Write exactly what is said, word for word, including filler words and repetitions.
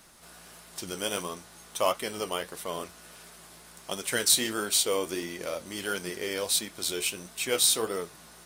to the minimum, talk into the microphone on the transceiver, so the uh, meter in the A L C position just sort of